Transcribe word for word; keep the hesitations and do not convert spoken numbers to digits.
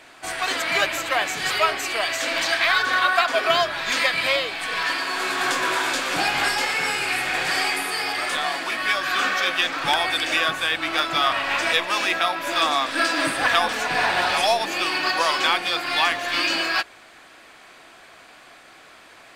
But it's good stress, it's fun stress. And on top of it all, you get paid. Uh, we feel students should get involved in the B S A because uh, it really helps, uh, helps all students grow, not just black students.